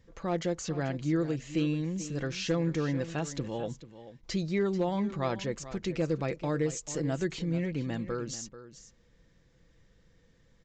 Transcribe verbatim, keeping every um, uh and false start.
projects around yearly themes that are shown during the festival, to year-long projects put together by artists and other community members.